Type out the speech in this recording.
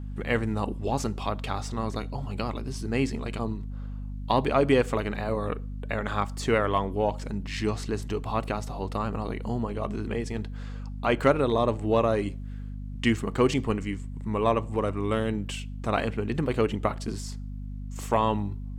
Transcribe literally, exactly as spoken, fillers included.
everything that wasn't podcast, and I was like, oh my god, like this is amazing. Like um I'll be I'll be out for like an hour hour and a half two hour long walks and just listen to a podcast the whole time, and I was like, oh my god, this is amazing. And I credit a lot of what I do from a coaching point of view, from a lot of what I've learned that I implement into my coaching practice from